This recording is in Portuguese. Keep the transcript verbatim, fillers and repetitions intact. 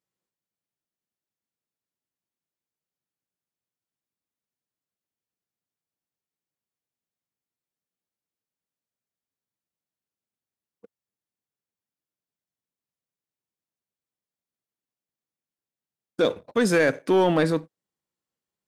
Então, pois é, tô, mas eu